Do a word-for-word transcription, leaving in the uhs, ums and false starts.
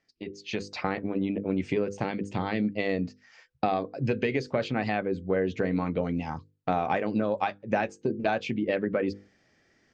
it's just time. When you when you feel it's time, it's time. And uh, the biggest question I have is, where's Draymond going now? Uh, I don't know. I that's the, that should be everybody's